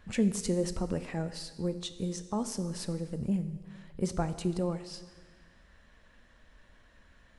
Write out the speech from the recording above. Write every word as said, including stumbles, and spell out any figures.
Entrance to this public house, which is also a sort of an inn, is by two doors.